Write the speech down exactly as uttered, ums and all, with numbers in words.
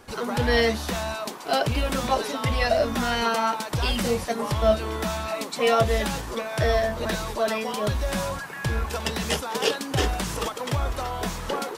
I'm gonna uh, do an unboxing video of my Eagle seven spoke, which I ordered uh, like four days ago.